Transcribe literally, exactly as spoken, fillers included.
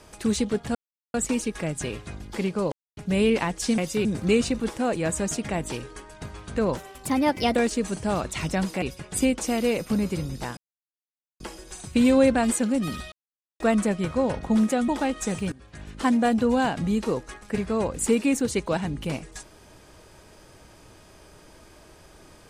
두 시부터 세 시까지, 그리고 매일 아침 네 시부터 여섯 시까지, 또 저녁 여덟 시부터 자정까지 세 차례 보내드립니다. 브이오에이 방송은 객관적이고 공정 포괄적인 한반도와 미국 그리고 세계 소식과 함께